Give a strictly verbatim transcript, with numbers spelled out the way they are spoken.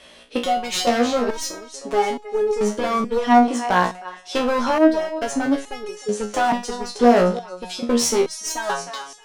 He can be sharing a resource, then, when it is blown behind his back, he will hold up as many fingers as the time to explode if he perceives the sound.